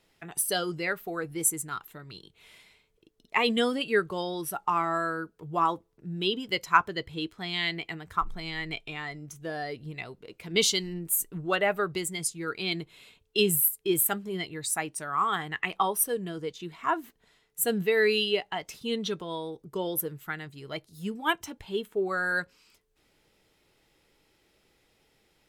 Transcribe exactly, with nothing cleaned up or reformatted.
So therefore, this is not for me. I know that your goals are, while maybe the top of the pay plan and the comp plan and the, you know, commissions, whatever business you're in is, is something that your sights are on. I also know that you have some very uh, tangible goals in front of you. Like you want to pay for